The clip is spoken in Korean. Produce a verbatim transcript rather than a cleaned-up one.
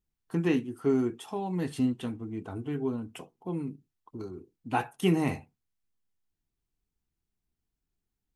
근데 이게 그 처음에 진입 장벽이 남들보다는 조금 그 낮긴 해.